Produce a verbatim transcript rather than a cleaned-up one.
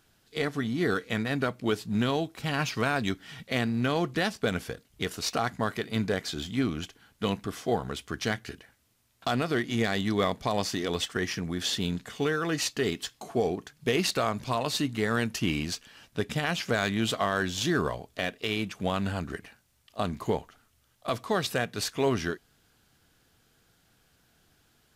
every year and end up with no cash value and no death benefit if the stock market indexes used don't perform as projected. Another E I U L policy illustration we've seen clearly states, quote, based on policy guarantees, the cash values are zero at age one hundred, unquote. Of course, that disclosure